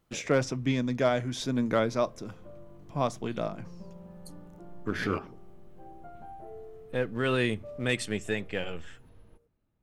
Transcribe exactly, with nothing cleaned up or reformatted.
stress of being the guy who's sending guys out to possibly die. For sure. It really makes me think of